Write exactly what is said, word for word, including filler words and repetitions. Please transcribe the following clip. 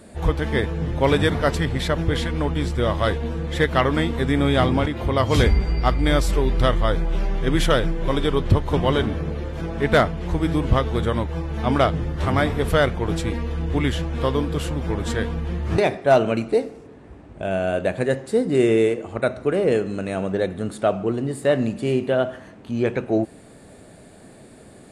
পক্ষ থেকে কলেজের কাছে হিসাব পেশের নোটিশ দেওয়া হয়। সে কারণেই এদিন ওই আলমারি খোলা হলে আগ্নেয়াস্ত্র উদ্ধার হয়। এ বিষয়ে কলেজের অধ্যক্ষ বলেন, এটা খুবই দুর্ভাগ্যজনক। আমরা থানায় এফআইআর করেছি, পুলিশ তদন্ত শুরু করেছে। একটা আলমারিতে দেখা যাচ্ছে যে হঠাৎ করে মানে আমাদের একজন স্টাফ বললেন যে স্যার নিচে এটা কি একটা কৌ